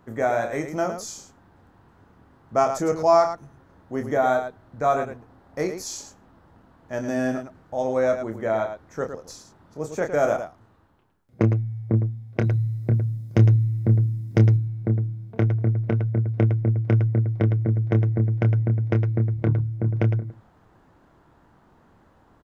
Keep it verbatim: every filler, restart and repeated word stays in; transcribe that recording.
We've got eighth notes. About two o'clock, we've got dotted eighths, and then all the way up we've got triplets. So let's check that out.